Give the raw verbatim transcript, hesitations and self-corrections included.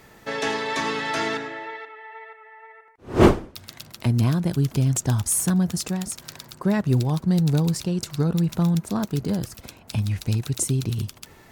And now that we've danced off some of the stress, grab your Walkman, roller skates, rotary phone, floppy disk, and your favorite C D.